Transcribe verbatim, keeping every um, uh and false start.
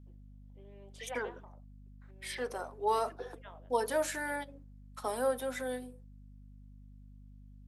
嗯，其实还好。嗯，是的，我挺妙的。我就是朋友，就是